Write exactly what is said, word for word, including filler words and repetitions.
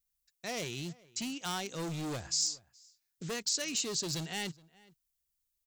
A T I O U S. Vexatious is an adjective